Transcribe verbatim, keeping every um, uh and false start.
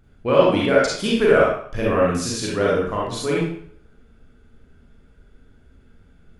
Well, we got to keep it up, Penrod insisted rather pompously.